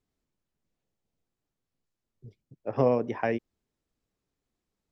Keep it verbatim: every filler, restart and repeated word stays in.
اه دي حقيقة.